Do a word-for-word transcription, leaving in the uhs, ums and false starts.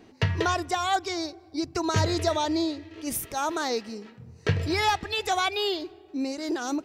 मर जाओगे, ये तुम्हारी जवानी किस काम आएगी। ये अपनी जवानी मेरे नाम